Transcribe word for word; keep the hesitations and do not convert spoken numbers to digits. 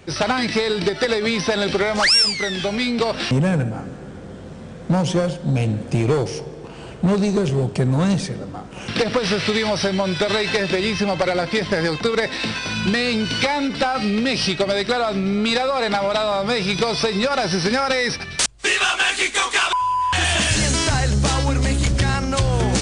San Ángel de Televisa en el programa Siempre en Domingo. Mira, hermano, no seas mentiroso, no digas lo que no es, hermano. Después estuvimos en Monterrey, que es bellísimo para las fiestas de octubre. Me encanta México, me declaro admirador, enamorado de México. Señoras y señores, ¡viva México, cabrón!